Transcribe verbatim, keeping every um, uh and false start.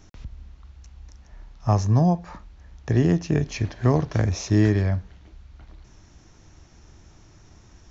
озноб третья четвертая серия